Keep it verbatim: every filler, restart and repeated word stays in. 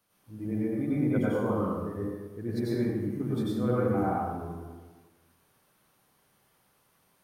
Divenne quindi la sua amante e riceve il titolo di signora di Marco.